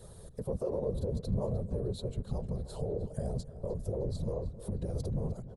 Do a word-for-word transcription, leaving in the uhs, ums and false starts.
If Othello loves Desdemona, there is such a complex whole as Othello's love for Desdemona.